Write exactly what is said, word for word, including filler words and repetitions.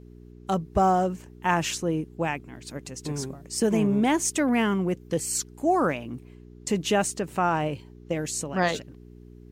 above Ashley Wagner's artistic mm-hmm. score. So they mm-hmm. messed around with the scoring to justify their selection. Right.